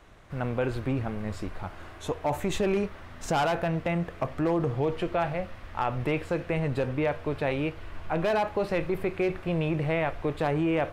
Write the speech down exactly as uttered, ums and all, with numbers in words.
Numbers भी हमने सीखा। सो ऑफिशियली सारा कंटेंट अपलोड हो चुका है, आप देख सकते हैं जब भी आपको चाहिए। अगर आपको सर्टिफिकेट की नीड है, आपको चाहिए, आप